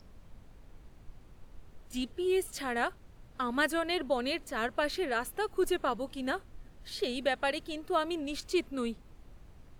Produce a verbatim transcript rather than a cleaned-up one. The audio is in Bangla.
জিপিএস ছাড়া আমাজনের বনের চারপাশে রাস্তা খুঁজে পাবো কিনা সেই ব্যাপারে কিন্তু আমি নিশ্চিত নই।